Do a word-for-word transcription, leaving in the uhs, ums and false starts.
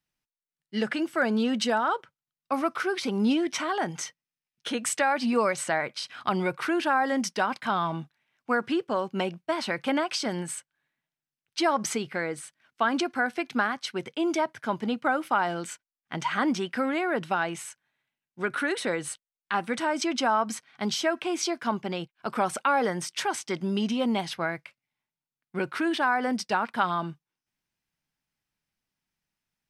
Looking for a new job? Or recruiting new talent? Kickstart your search on recruit ireland dot com, where people make better connections. Job seekers, find your perfect match with in-depth company profiles and handy career advice. Recruiters, advertise your jobs and showcase your company across Ireland's trusted media network. recruit ireland dot com